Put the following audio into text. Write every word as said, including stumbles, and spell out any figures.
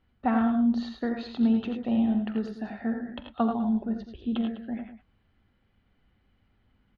Bound's first major band was the Herd, along with Peter Fripp.